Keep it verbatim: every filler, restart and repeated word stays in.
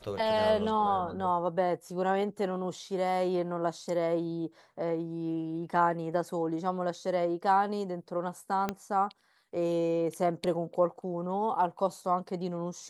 perché mi Eh, hanno no, no, sbagliato. vabbè, sicuramente non uscirei e non lascerei eh, i, i cani da soli, diciamo, lascerei i cani dentro una stanza e sempre con qualcuno, al costo anche di non uscire.